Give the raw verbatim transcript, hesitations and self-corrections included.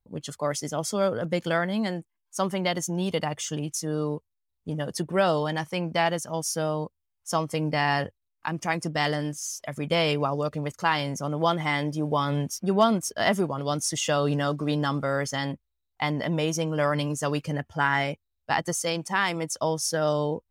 which of course is also a, a big learning and something that is needed actually to, you know, to grow. And I think that is also something that I'm trying to balance every day while working with clients. On the one hand, you want, you want, everyone wants to show, you know, green numbers and, and amazing learnings that we can apply. But at the same time, it's also